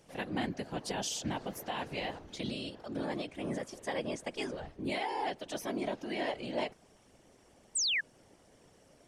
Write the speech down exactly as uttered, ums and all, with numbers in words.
fragmenty chociaż na podstawie. Czyli oglądanie ekranizacji wcale nie jest takie złe. Nie, to czasami ratuje ile...